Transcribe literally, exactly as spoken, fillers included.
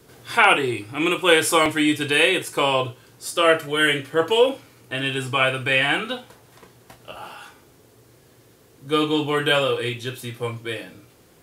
Howdy, I'm going to play a song for you today. It's called Start Wearing Purple, and it is by the band uh, Gogol Bordello, a gypsy punk band.